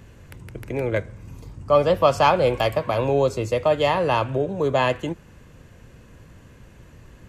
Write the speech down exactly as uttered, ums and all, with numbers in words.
kính cường lực. Con Z Fold sáu này hiện tại các bạn mua thì sẽ có giá là bốn mươi ba nghìn chín trăm